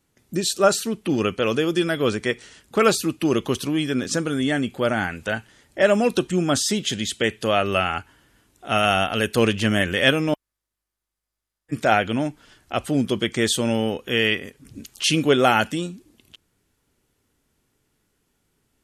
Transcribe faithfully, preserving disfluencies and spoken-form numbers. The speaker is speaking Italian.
La struttura, però, devo dire una cosa, che quella struttura costruita sempre negli anni quaranta era molto più massiccia rispetto alla, a, alle Torri Gemelle. Erano pentagono, appunto perché sono eh, cinque lati,